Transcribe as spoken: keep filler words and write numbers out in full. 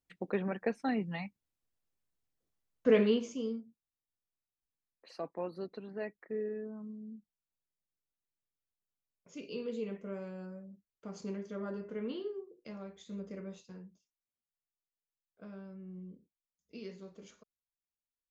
poucas marcações, não é? Para mim, sim. Só para os outros é que. hum, Sim, imagina, para, para a senhora que trabalha para mim, ela costuma ter bastante. Ahm, e as outras,